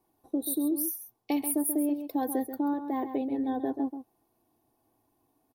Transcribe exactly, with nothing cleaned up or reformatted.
خصوص احساس یک تازه‌کار در بین نابغه‌ها